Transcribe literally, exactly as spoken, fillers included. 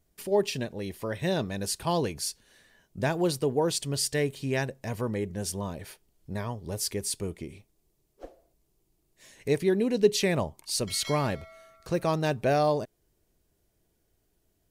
Fortunately for him and his colleagues, that was the worst mistake he had ever made in his life. Now, let's get spooky. If you're new to the channel, subscribe, click on that bell.